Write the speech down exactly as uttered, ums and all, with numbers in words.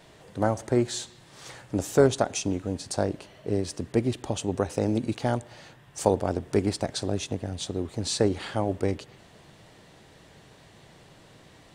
the mouthpiece. And the first action you're going to take is the biggest possible breath in that you can, followed by the biggest exhalation again, so that we can see how big